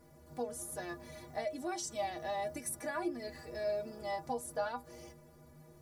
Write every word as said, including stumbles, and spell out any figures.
w Polsce. I właśnie tych skrajnych postaw